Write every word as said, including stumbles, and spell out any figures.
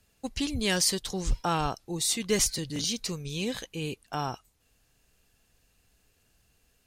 Koupilnia se trouve à au sud-est de Jytomyr et à